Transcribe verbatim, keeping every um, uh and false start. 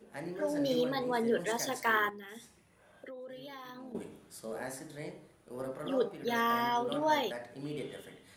พรุ่ง Animals and นี้ human มัน beings วัน they หยุด don't ราช start การ sleeping. นะ รู้หรือยัง Cool. So acid rain over a หยุ prolonged ด period of ยาว time will ด้ not วย have that immediate effect.